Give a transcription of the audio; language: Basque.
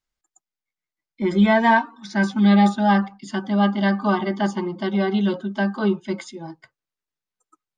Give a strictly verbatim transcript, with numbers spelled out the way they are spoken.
Egia da osasun arazoak, esate baterako arreta sanitarioari lotutako infekzioak.